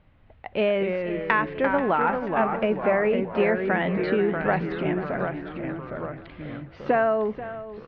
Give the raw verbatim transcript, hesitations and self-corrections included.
is after the loss of a very dear friend to breast cancer. So